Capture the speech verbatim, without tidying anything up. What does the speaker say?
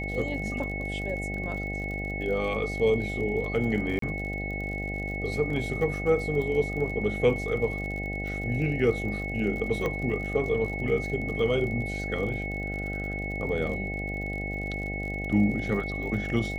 Mir hat es doch Kopfschmerzen gemacht. Ja, es war nicht so angenehm. Also es hat mir nicht so Kopfschmerzen oder sowas gemacht, aber ich fand es einfach schwieriger zum Spielen. Aber es war cool. Ich fand es einfach cool als Kind. Mittlerweile benutze ich es gar nicht. Aber ja. Du, ich habe jetzt auch richtig Lust,